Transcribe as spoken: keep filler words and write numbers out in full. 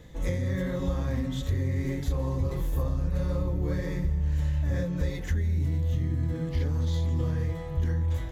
Airlines takes all the fun away, and they treat you just like dirt.